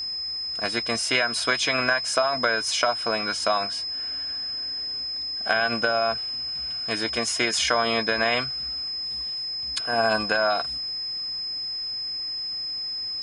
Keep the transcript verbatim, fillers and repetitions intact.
As you can see, I'm switching the next song, but it's shuffling the songs. And uh, as you can see, it's showing you the name. And uh,